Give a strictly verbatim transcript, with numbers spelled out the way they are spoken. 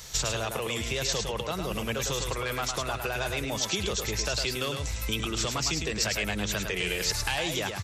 de la provincia soportando numerosos problemas con la plaga de mosquitos, que está siendo incluso más intensa que en años anteriores. A ella